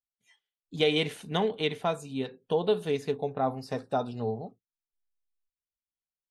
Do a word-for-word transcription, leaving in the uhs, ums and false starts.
E aí ele não, ele fazia toda vez que ele comprava um set de dados novo.